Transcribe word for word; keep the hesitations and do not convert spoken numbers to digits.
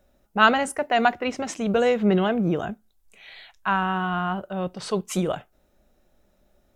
Máme dneska téma, který jsme slíbili v minulém díle, a to jsou cíle.